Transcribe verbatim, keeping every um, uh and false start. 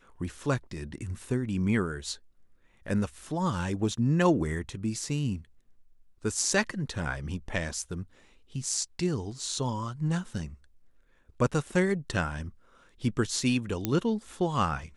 reflected in thirty mirrors, and the fly was nowhere to be seen. The second time he passed them, he still saw nothing. But the third time he perceived a little fly